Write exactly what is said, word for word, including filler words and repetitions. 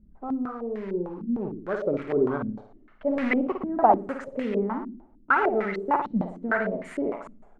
Oh, less than forty minutes. Can we make it here by six p m? I have a receptionist starting at six.